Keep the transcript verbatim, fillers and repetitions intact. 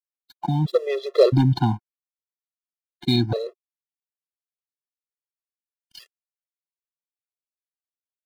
कौन सा music album था केवल